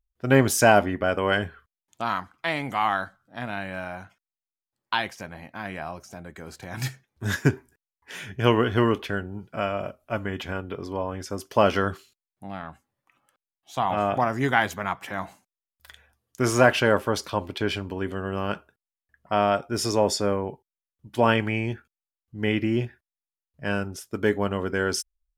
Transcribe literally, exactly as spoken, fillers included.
The name is Savvy, by the way. Um, Angar. And I, uh, I extend a hand. I, yeah, I'll extend a ghost hand. he'll re- he'll return uh, a mage hand as well. And he says, "Pleasure." Yeah. So, uh, what have you guys been up to? This is actually our first competition, believe it or not. Uh, this is also Blimey, Matey, and the big one over there is